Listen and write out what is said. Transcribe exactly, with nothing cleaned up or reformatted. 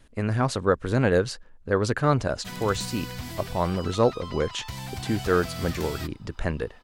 In the House of Representatives, there was a contest for a seat, upon the result of which the two-thirds majority depended.